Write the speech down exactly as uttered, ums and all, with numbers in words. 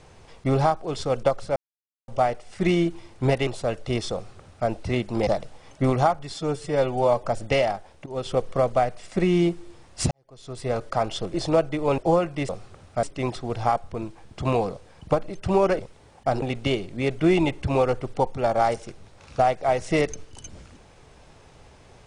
You will have also doctors who provide free medical consultation and treatment. You will have the social workers there to also provide free psychosocial counsel. It's not the only, all these things would happen tomorrow. But it, tomorrow is an only day. We are doing it tomorrow to popularize it. Like I said,